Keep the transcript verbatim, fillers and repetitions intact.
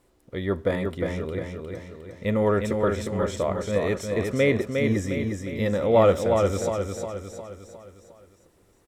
or your bank, your usually, bank usually, in order in to order purchase to more stocks. More stocks. It's, it's, it's made, it's made easy, easy in a lot of senses.